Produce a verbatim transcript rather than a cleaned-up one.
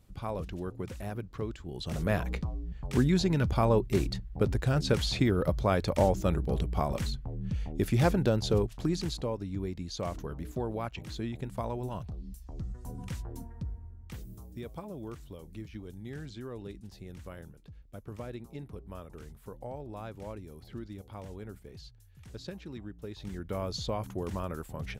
Apollo to work with Avid Pro Tools on a Mac. We're using an Apollo eight, but the concepts here apply to all Thunderbolt Apollos. If you haven't done so, please install the U A D software before watching so you can follow along. The Apollo workflow gives you a near zero latency environment by providing input monitoring for all live audio through the Apollo interface, essentially replacing your D A W's software monitor function.